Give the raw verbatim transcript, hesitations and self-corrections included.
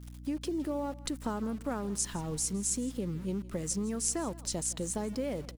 You can go up to Farmer Brown's house and see him in prison yourself, just as I did.